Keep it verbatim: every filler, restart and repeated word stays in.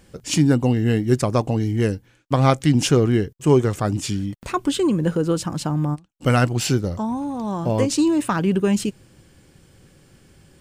信任工研院，也找到工研院帮他定策略，做一个反击。他不是你们的合作厂商吗？本来不是的。哦，但是因为法律的关系。